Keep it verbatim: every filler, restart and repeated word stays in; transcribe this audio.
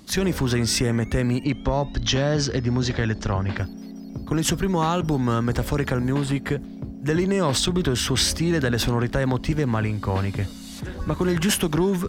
fuse insieme temi hip hop, jazz e di musica elettronica. Con il suo primo album, Metaphorical Music, delineò subito il suo stile dalle sonorità emotive e malinconiche, ma con il giusto groove